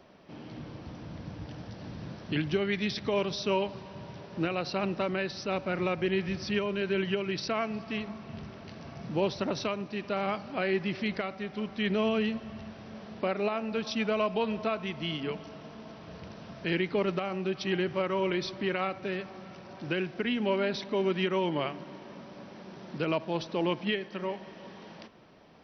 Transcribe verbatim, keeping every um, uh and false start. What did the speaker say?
Il giovedì scorso, nella Santa Messa per la benedizione degli Oli Santi, Vostra Santità ha edificato tutti noi parlandoci della bontà di Dio e ricordandoci le parole ispirate del primo Vescovo di Roma, dell'Apostolo Pietro,